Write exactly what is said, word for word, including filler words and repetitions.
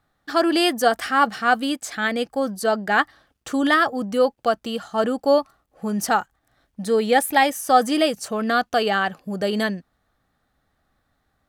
उनीहरूले जथाभावी छानेको जग्गा ठुला उद्योगपतिहरूको हुन्छ जो यसलाई सजिलै छोड्न तयार हुँदैनन्।